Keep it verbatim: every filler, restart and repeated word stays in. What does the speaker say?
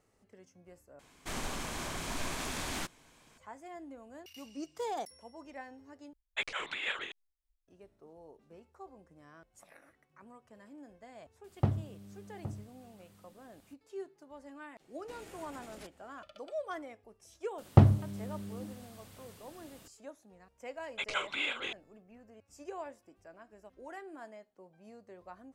힌트를 준비했어요. 자세한 내용은 요 밑에 더보기란 확인. 이게 또 메이크업은 그냥 아무렇게나 했는데 솔직히 술자리 지속용 메이크업은 뷰티 유튜버 생활 오 년 동안 하면서 있잖아. 너무 많이 했고 지겨웠어. 제가 보여드리는 것도 너무 이제 지겹습니다. 제가 이제 하면 우리 미우들이 지겨워할 수도 있잖아. 그래서 오랜만에 또 미우들과 함께